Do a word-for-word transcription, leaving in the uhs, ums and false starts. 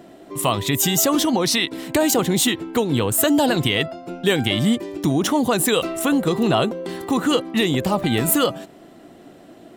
仿十七销售模式，该小程序共有三大亮点。亮点一：独创换色分隔功能，顾客任意搭配颜色，